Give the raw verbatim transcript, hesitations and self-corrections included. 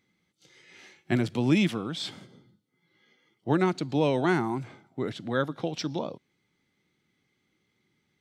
And as believers, we're not to blow around wherever culture blows.